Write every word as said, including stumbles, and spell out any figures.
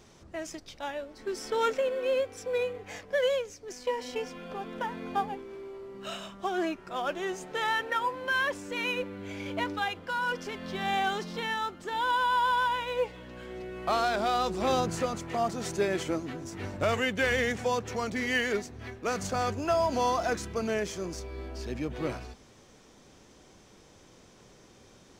There's a child who sorely needs me. Please, monsieur, she's got that heart. Holy God, is there no mercy? If I go to jail, she'll die. I have heard such protestations every day for twenty years. Let's have no more explanations. Save your breath.